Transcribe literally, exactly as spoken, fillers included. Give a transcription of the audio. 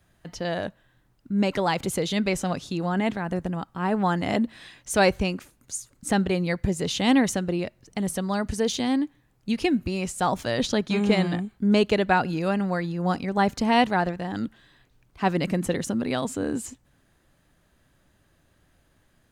to make a life decision based on what he wanted rather than what I wanted. So I think somebody in your position or somebody in a similar position, you can be selfish. Like you mm-hmm. can make it about you and where you want your life to head rather than having to consider somebody else's.